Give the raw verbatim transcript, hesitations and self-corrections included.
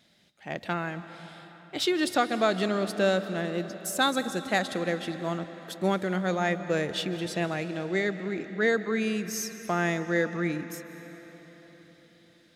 had time. And she was just talking about general stuff, and it sounds like it's attached to whatever she's going going through in her life. But she was just saying, like, you know, rare breed, rare breeds find rare breeds.